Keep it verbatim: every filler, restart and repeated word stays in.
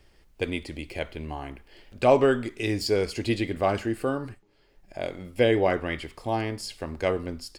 that need to be kept in mind. Dahlberg is a strategic advisory firm, a very wide range of clients, from governments